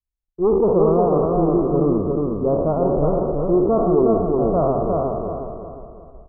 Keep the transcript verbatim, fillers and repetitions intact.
एक याचा अर्थ एकाच वेळी असा.